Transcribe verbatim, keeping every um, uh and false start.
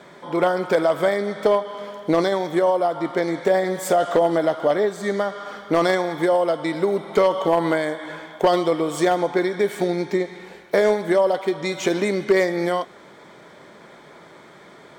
durante l'Avvento non è un viola di penitenza come la Quaresima, non è un viola di lutto come quando lo usiamo per i defunti, è un viola che dice l'impegno